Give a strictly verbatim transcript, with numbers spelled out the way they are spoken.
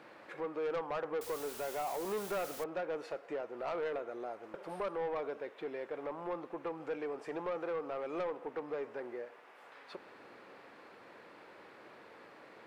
ಒಂದು ಏನೋ ಮಾಡಬೇಕು ಅನ್ನಿಸಿದಾಗ ಅವನಿಂದ ಅದು ಬಂದಾಗ ಅದು ಸತ್ಯ, ಅದು ನಾವು ಹೇಳೋದಲ್ಲ. ಅದನ್ನು ತುಂಬ ನೋವಾಗುತ್ತೆ ಆ್ಯಕ್ಚುಲಿ. ಯಾಕಂದರೆ ನಮ್ಮ ಒಂದು ಕುಟುಂಬದಲ್ಲಿ ಒಂದು ಸಿನಿಮಾ ಅಂದರೆ ಒಂದು ನಾವೆಲ್ಲ ಒಂದು ಕುಟುಂಬ ಇದ್ದಂಗೆ. ಸೊ